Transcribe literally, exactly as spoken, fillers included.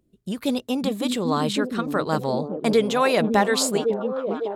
you can individualize your comfort level and enjoy a better sleep.